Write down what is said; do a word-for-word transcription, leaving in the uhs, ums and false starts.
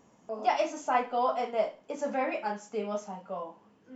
ya it's a cycle and that it's a very unstable cycle